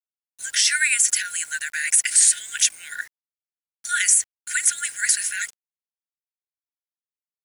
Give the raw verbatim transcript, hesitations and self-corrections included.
luxurious Italian leather bags, and so much more. Plus, Quince only works with factories.